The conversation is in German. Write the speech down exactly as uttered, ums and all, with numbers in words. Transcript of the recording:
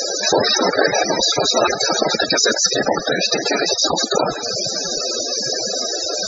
Volksvorgänge muss versagt und die Gesetzgebung durch den Gerichtshof dort.